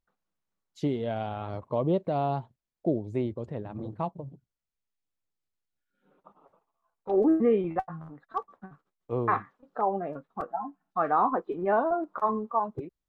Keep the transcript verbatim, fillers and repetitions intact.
Chị à, có biết à, củ gì có thể làm mình khóc không? Củ gì làm mình khóc hả? Ừ, À, cái câu này hồi đó hồi đó hồi chị nhớ con con chị